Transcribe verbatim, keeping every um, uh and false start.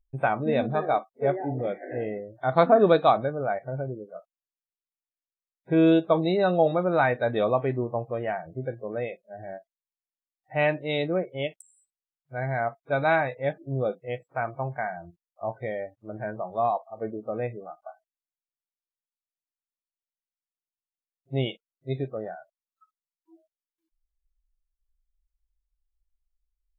สามเหลี่ยมเท่ากับ f inverse a อ่ะค่อยๆดูไปก่อนไม่เป็นไรค่อยๆดูไปก่อนคือตรงนี้ยังงงไม่เป็นไรแต่เดี๋ยวเราไปดูตรงตัวอย่างที่เป็นตัวเลขนะฮะแทน a ด้วย x นะครับจะได้ f inverse x ตามต้องการโอเคมันแทนสองรอบเอาไปดูตัวเลขดีกว่าไปนี่นี่คือตัวอย่าง